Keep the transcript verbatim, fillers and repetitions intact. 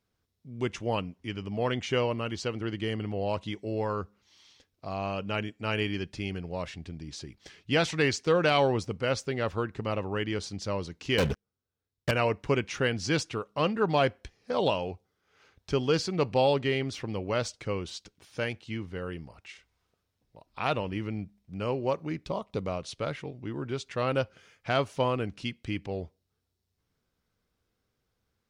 which one? Either the morning show on ninety-seven point three The Game in Milwaukee or uh, nine eighty The Team in Washington, D C Yesterday's third hour was the best thing I've heard come out of a radio since I was a kid. And I would put a transistor under my pillow to listen to ball games from the West Coast. Thank you very much. Well, I don't even know what we talked about special. We were just trying to have fun and keep people